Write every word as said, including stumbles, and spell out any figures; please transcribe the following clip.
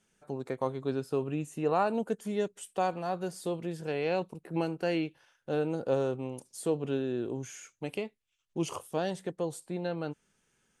publiquei qualquer coisa sobre isso e lá nunca devia postar nada sobre Israel porque mantei uh, uh, sobre os, como é que é? Os reféns que a Palestina mantém